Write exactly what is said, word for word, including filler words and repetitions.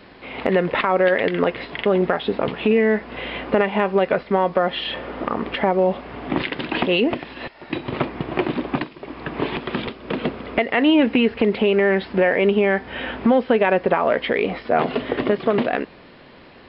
and then powder and like filling brushes over here. Then I have like a small brush um, travel case. And any of these containers that are in here, mostly got at the Dollar Tree. So this one's empty.